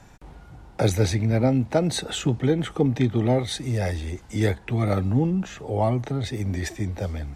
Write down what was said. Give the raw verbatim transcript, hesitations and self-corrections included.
Es designaran tants suplents com titulars hi hagi, i actuaran uns o altres indistintament.